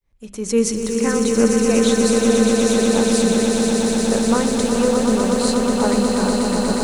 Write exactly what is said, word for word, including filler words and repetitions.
It is easy to count your obligations to the person, but mine to you and yours are incalculable.